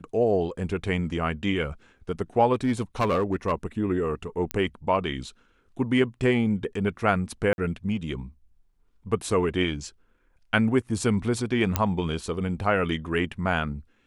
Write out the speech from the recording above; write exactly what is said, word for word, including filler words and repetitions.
all entertained the idea that the qualities of color which are peculiar to opaque bodies could be obtained in a transparent medium. But so it is, and with the simplicity and humbleness of an entirely great man,